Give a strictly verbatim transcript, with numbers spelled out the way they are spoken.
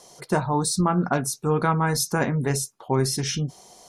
Hausmann als Bürgermeister im westpreußischen